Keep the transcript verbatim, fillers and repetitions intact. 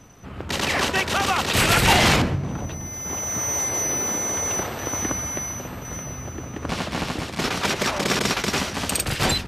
Take cover!